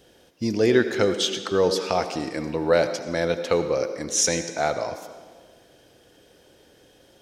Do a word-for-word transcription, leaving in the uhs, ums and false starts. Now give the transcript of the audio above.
He later coached girls hockey in Lorette, Manitoba and Saint Adolphe.